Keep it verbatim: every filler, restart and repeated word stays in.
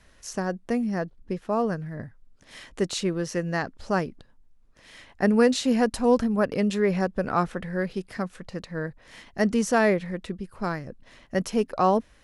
sad thing had befallen her, that she was in that plight. And when she had told him what injury had been offered her, he comforted her, and desired her to be quiet, and take all